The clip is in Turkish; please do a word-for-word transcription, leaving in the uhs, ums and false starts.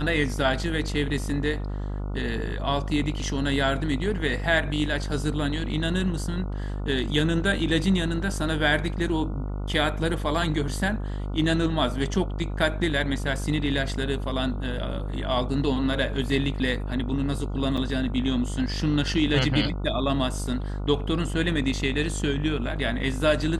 ana eczacı ve çevresinde e, altı yedi kişi ona yardım ediyor ve her bir ilaç hazırlanıyor. İnanır mısın, e, yanında, ilacın yanında sana verdikleri o kağıtları falan görsen inanılmaz ve çok dikkatliler. Mesela sinir ilaçları falan e, aldığında onlara özellikle hani bunu nasıl kullanılacağını biliyor musun? Şununla şu ilacı birlikte alamazsın. Doktorun söylemediği şeyleri söylüyorlar. Yani eczacılık